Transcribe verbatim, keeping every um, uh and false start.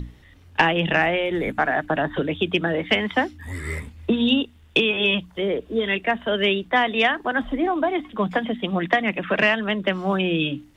a Israel para, para su legítima defensa. Y, este, y en el caso de Italia, bueno, se dieron varias circunstancias simultáneas que fue realmente muy